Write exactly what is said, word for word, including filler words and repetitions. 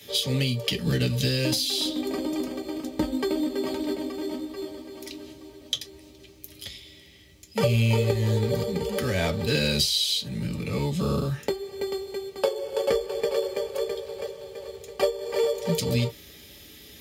So let me get rid of this. And grab this and move it over. Delete